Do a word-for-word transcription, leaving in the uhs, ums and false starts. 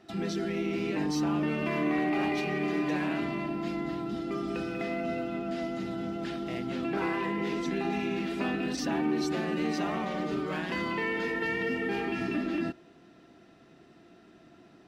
Misery and sorrow got you down, and your mind needs relief from the sadness that is all around.